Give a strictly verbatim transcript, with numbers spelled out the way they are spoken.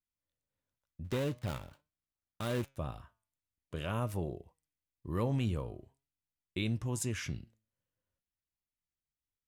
Delta, Alpha, Bravo, Romeo, in position.